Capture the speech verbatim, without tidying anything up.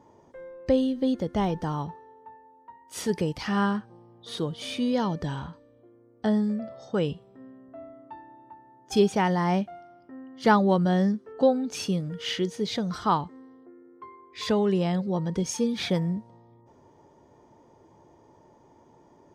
卑微的带到，赐给他所需要的恩惠。接下来，让我们恭请十字圣号，收敛我们的心神，